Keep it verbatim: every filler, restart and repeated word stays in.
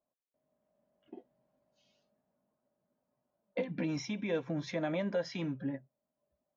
El principio de funcionamiento es simple.